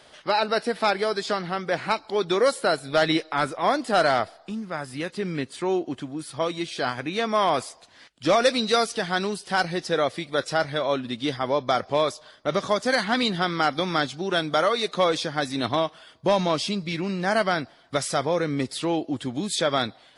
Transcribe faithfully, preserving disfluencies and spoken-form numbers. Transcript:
و البته فریادشان هم به حق و درست است، ولی از آن طرف این وضعیت مترو و اتوبوس‌های شهری ماست. جالب اینجاست که هنوز طرح ترافیک و طرح آلودگی هوا برپاست و به خاطر همین هم مردم مجبورن برای کاهش هزینه‌ها با ماشین بیرون نروند و سوار مترو و اتوبوس شوند